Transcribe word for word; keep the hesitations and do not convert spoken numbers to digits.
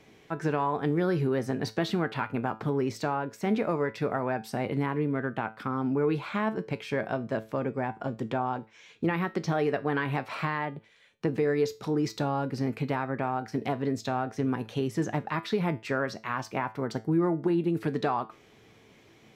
dogs at all, and really who isn't, especially when we're talking about police dogs, send you over to our website, anatomy murder dot com, where we have a picture of the photograph of the dog. You know, I have to tell you that when I have had the various police dogs and cadaver dogs and evidence dogs in my cases, I've actually had jurors ask afterwards, like, we were waiting for the dog.